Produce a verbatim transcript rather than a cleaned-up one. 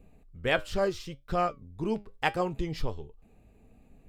ব্যবসায় শিক্ষা group accounting সহ